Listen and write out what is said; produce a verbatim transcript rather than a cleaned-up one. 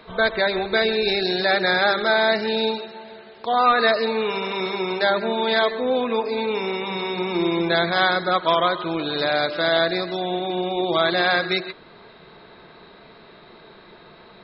ربك يبين لنا ما هي قال إنه يقول إنها بقرة لا فارض ولا بكر